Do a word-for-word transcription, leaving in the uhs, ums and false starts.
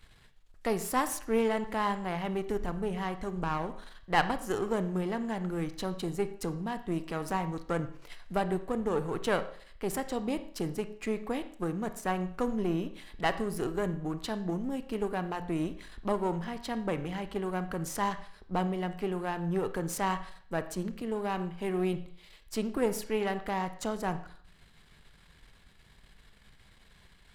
Cảnh sát Sri Lanka ngày hai mươi tư tháng mười hai thông báo đã bắt giữ gần mười lăm nghìn người trong chiến dịch chống ma túy kéo dài một tuần và được quân đội hỗ trợ. Cảnh sát cho biết chiến dịch truy quét với mật danh Công lý đã thu giữ gần bốn trăm bốn mươi ki lô gam ma túy, bao gồm hai trăm bảy mươi hai ki lô gam cần sa, ba mươi lăm ki lô gam nhựa cần sa và chín ki lô gam heroin. Chính quyền Sri Lanka cho rằng